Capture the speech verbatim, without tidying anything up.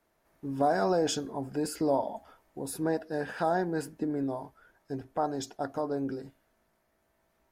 Violation of this law was made a high misdemeanor and punished accordingly.